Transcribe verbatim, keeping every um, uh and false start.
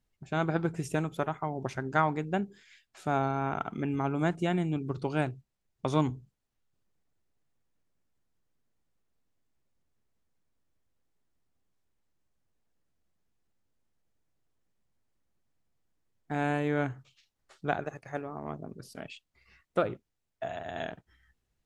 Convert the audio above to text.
عشان انا بحب كريستيانو بصراحة وبشجعه جدا. فمن معلومات يعني انه البرتغال اظن. ايوه. لا ده حاجة حلوة عامة، بس ماشي. طيب. آه